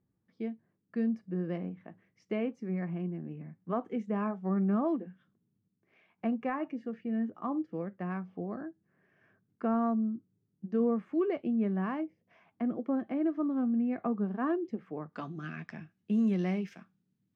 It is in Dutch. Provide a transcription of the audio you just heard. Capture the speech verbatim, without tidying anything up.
je kunt bewegen. Steeds weer heen en weer. Wat is daarvoor nodig? En kijk eens of je het antwoord daarvoor kan doorvoelen in je lijf en op een, een of andere manier ook ruimte voor kan maken in je leven.